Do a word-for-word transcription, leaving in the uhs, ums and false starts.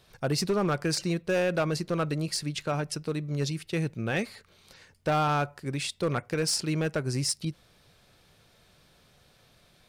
A když si to tam nakreslíte, dáme si to na denních svíčkách, ať se to líp měří v těch dnech, tak když to nakreslíme, tak zjistíte,